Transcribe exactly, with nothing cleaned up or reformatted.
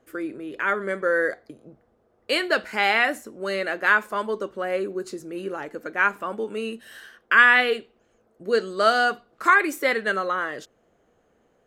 freed me. I remember in the past when a guy fumbled the play, which is me, like if a guy fumbled me, I would love, Cardi said it in a line.